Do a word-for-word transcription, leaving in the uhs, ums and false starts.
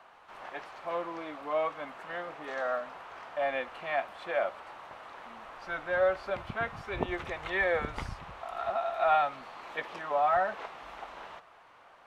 it's totally woven through here and it can't shift. So there are some tricks that you can use uh, um, if you are